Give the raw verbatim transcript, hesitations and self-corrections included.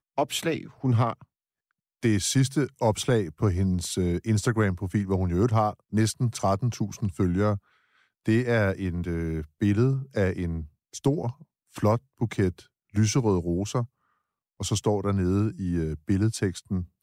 opslag, hun har? Det sidste opslag på hendes øh, Instagram-profil, hvor hun i øvrigt har næsten tretten tusind følgere, det er et øh, billede af en stor, flot buket lyserøde roser, og så står der nede i øh, billedteksten,